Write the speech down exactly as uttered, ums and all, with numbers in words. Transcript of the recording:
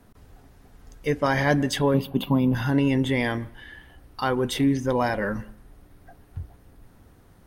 If I had the choice between honey and jam, I would choose the latter.